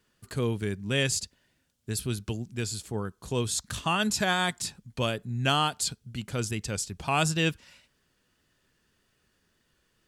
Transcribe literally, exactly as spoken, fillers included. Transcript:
COVID list. This was this is for close contact, but not because they tested positive.